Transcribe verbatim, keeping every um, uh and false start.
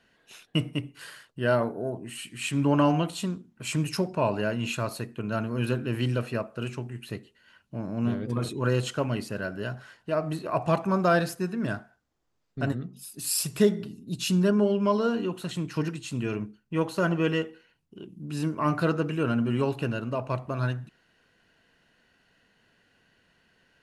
Ya o ş- şimdi onu almak için şimdi çok pahalı ya inşaat sektöründe. Yani özellikle villa fiyatları çok yüksek. O- Onu Evet, orası, evet. oraya çıkamayız herhalde ya. Ya biz apartman dairesi dedim ya. Hı Hani hı. s- site içinde mi olmalı yoksa şimdi çocuk için diyorum. Yoksa hani böyle e, bizim Ankara'da biliyorsun hani böyle yol kenarında apartman hani